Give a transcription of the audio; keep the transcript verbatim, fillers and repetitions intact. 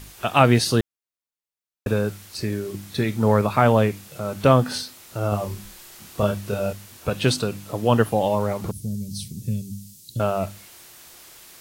obviously to to to ignore the highlight uh, dunks, um, but uh, but just a, a wonderful all around performance from him. Uh,